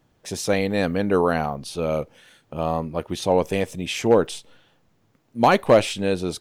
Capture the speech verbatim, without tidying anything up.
Texas A and M, end arounds, uh, um, like we saw with Anthony Schwartz. My question is, is